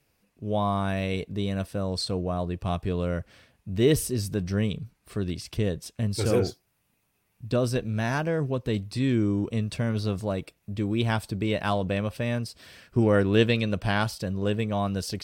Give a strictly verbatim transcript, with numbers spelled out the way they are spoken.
why the N F L is so wildly popular. This is the dream for these kids. And so does it matter what they do in terms of, like, do we have to be Alabama fans who are living in the past and living on the